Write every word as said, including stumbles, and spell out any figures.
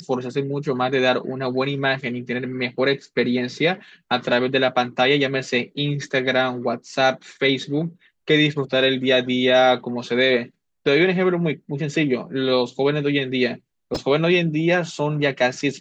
esforzarse mucho más de dar una buena imagen y tener mejor experiencia a través de la pantalla, llámese Instagram, WhatsApp, Facebook, que disfrutar el día a día como se debe. Te doy un ejemplo muy, muy sencillo. Los jóvenes de hoy en día. Los jóvenes de hoy en día son ya casi